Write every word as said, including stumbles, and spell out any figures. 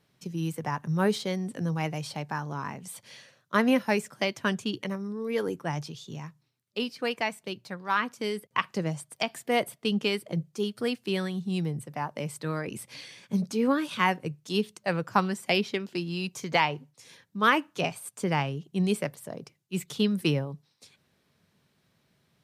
interviews about emotions and the way they shape our lives. I'm your host, Claire Tonti, and I'm really glad you're here. Each week I speak to writers, activists, experts, thinkers, and deeply feeling humans about their stories. And do I have a gift of a conversation for you today? My guest today in this episode is Kim Veal.